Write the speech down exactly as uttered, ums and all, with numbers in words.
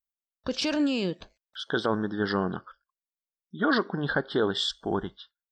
почернеют, — сказал медвежонок. Ежику не хотелось спорить.